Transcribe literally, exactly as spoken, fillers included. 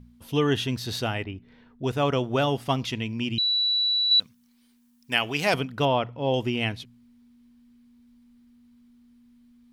flourishing society without a well-functioning media system. Now, we haven't got all the answers.